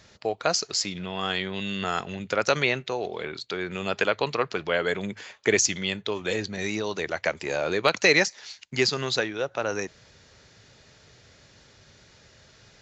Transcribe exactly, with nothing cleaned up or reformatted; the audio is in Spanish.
pocas, si no hay una- un tratamiento o estoy en una tela control, pues voy a ver un crecimiento desmedido de la cantidad de bacterias y eso nos ayuda para